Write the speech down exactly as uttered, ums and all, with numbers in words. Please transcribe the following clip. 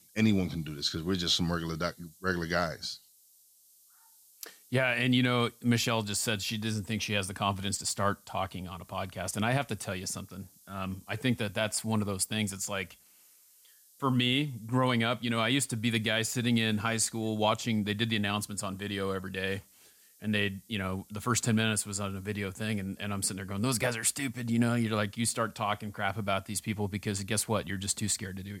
anyone can do this because we're just some regular regular guys. Yeah, and you know, Michelle just said she doesn't think she has the confidence to start talking on a podcast, and I have to tell you something. Um, I think that that's one of those things. It's like, for me, growing up, you know, I used to be the guy sitting in high school watching. They did the announcements on video every day, and they, you know, the first ten minutes was on a video thing, and, and I'm sitting there going, "Those guys are stupid." You know, you're like, you start talking crap about these people because guess what? You're just too scared to do